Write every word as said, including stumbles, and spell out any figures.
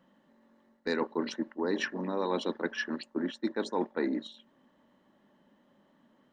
però constitueix una de les atraccions turístiques del país.